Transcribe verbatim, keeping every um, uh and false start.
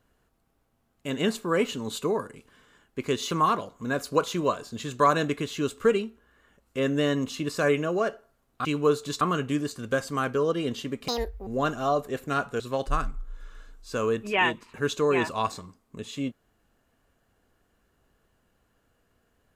an inspirational story because she's a model. I mean, that's what she was. And she was brought in because she was pretty. And then she decided, you know what? She was just, I'm going to do this to the best of my ability. And she became one of, if not, those of all time. So it, yes. it her story yeah. is awesome. She